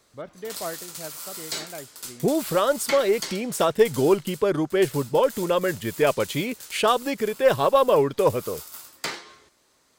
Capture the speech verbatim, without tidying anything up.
હું ફ્રાન્સમાં એક ટીમ સાથે ગોલકીપર રૂપે ફૂટબોલ ટૂર્નામેન્ટ જીત્યા પછી શાબ્દિક રીતે હવામાં ઉડતો હતો.